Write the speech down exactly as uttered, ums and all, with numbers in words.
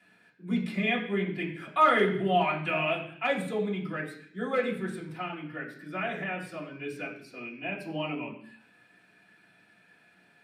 We can't bring things. Alright, Wanda. I have so many gripes. You're ready for some Tommy gripes, because I have some in this episode, and that's one of them.